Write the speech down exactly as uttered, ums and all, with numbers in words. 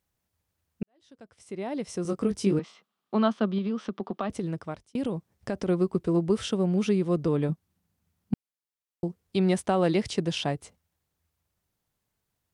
Дальше, как в сериале, все закрутилось. У нас объявился покупатель на квартиру, который выкупил у бывшего мужа его долю. И мне стало легче дышать.